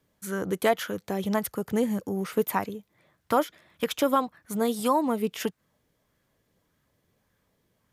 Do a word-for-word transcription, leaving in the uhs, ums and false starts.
з дитячої та юнацької книги у Швейцарії. Тож, якщо вам знайоме відчуття